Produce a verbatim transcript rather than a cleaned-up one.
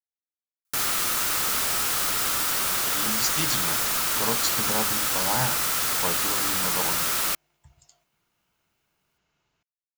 И действительно, коробки с фотографией Николая хватило ненадолго.